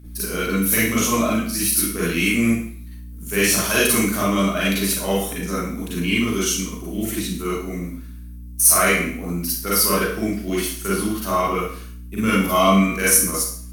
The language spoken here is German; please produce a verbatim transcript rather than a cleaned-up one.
äh, dann fängt man schon an, sich zu überlegen, welche Haltung kann man eigentlich auch in seinen unternehmerischen und beruflichen Wirkungen zeigen. Und das war der Punkt, wo ich versucht habe, immer im Rahmen dessen, was